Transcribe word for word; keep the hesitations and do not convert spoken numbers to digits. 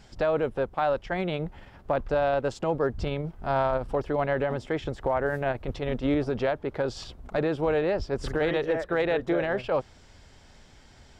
out of the pilot training, but uh, the Snowbird team, uh, four three one Air Demonstration Squadron, uh, continued to use the jet because it is what it is. It's, it's great. At, it's great it's at doing air shows.